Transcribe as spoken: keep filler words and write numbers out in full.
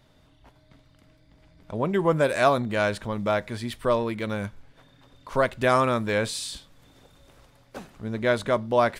I wonder when that Allen guy's coming back, because he's probably gonna crack down on this. I mean, the guy's got black